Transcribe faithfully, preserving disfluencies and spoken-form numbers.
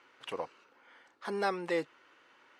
졸업. 한남대